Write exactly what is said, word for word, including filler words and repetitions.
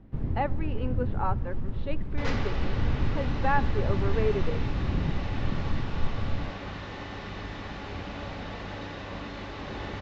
Every English author, from Shakespeare to Dickens, has vastly overrated it.